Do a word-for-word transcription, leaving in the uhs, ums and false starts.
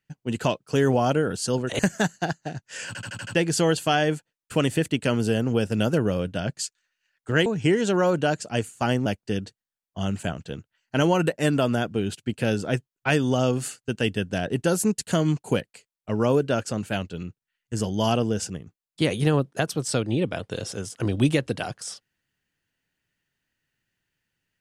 Would you call it clear water or silver? Stegosaurus five twenty fifty comes in with another row of ducks. Great. Here's a row of ducks I finally collected on Fountain. And I wanted to end on that boost because I, I love that they did that. It doesn't come quick. A row of ducks on Fountain is a lot of listening. Yeah, you know what? That's what's so neat about this is, I mean, we get the ducks.